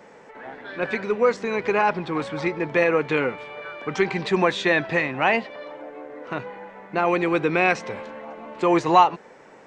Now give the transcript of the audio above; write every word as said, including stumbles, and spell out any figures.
And I figured the worst thing that could happen to us was eating a bad hors d'oeuvre or drinking too much champagne, right? Huh. Now when you're with the master, it's always a lot